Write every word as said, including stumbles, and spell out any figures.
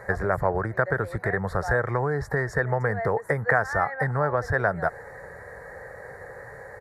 Es la favorita, pero si queremos hacerlo, este es el momento, en casa, en Nueva Zelanda.